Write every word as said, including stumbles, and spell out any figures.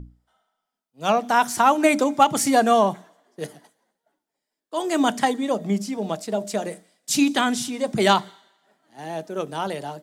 Ngal tak sao nei to papa siano. Kong ke matai biro miji bo machirau chia de chi tan shi de phaya. Eh to ro na le da